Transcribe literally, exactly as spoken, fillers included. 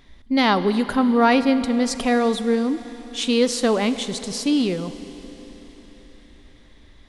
Now, will you come right into Miss Carol's room? She is so anxious to see you.